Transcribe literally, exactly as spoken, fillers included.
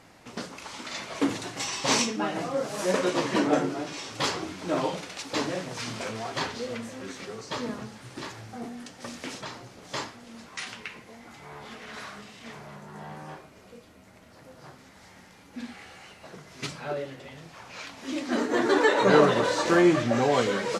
No. Highly entertaining. There was a strange noise.